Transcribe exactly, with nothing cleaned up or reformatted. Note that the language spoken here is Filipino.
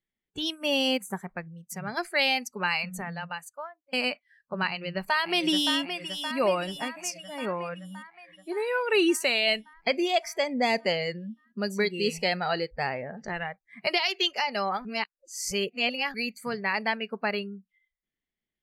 teammates, nakipag-meet sa mga friends, kumain sa labas konti, kumain with the family. With the family. Yun. I guess ngayon, yun na yung recent. At i-extend natin, mag-birthday schema ulit tayo. Charot. And then, I think, ano, si, ngayon nga, grateful na, ang dami ko pa rin